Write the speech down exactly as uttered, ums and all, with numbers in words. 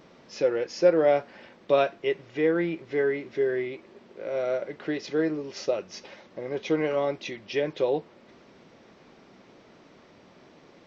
et cetera, et cetera. But it very, very, very uh, it creates very little suds. I'm going to turn it on to gentle.